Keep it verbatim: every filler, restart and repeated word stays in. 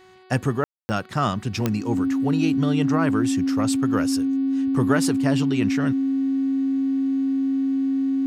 at Progressive dot com to join the over twenty-eight million drivers who trust Progressive. Progressive Casualty Insurance.